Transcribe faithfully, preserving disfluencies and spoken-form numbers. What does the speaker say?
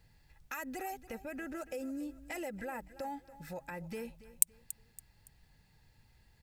Adre teƒe ɖoɖo enyi ele bla atɔ vɔ ade.